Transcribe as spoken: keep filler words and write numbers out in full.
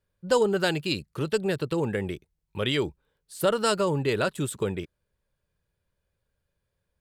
వద్ద ఉన్నదానికి కృతజ్ఞతతో ఉండండి మరియు సరదాగా ఉండేలా చూసుకోండి.